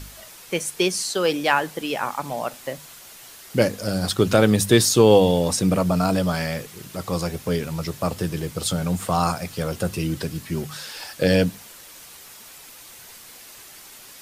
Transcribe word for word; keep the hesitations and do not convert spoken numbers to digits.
te stesso e gli altri a, a morte. Beh, eh, ascoltare me stesso sembra banale, ma è la cosa che poi la maggior parte delle persone non fa e che in realtà ti aiuta di più. Eh,